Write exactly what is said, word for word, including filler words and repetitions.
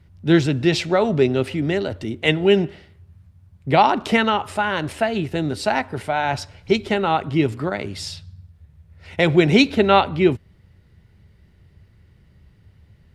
There's a disrobing of humility. And when God cannot find faith in the sacrifice, He cannot give grace. And when He cannot give